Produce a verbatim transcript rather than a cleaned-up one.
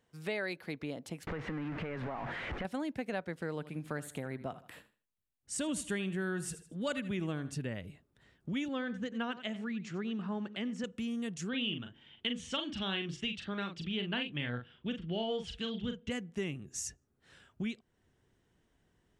Very creepy. It takes place in the U K as well. Definitely pick it up if you're looking for a scary book. So, strangers, what did we learn today? We learned that not every dream home ends up being a dream, and sometimes they turn out to be a nightmare with walls filled with dead things. We